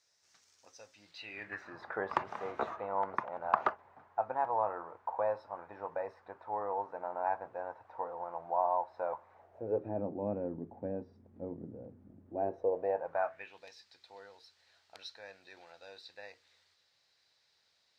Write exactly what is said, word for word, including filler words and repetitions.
What's up, YouTube? This is Chris E C H Films, and uh, I've been having a lot of requests on Visual Basic tutorials, and I know I haven't done a tutorial in a while, so since I've had a lot of requests over the last little bit about Visual Basic tutorials, I'll just go ahead and do one of those today.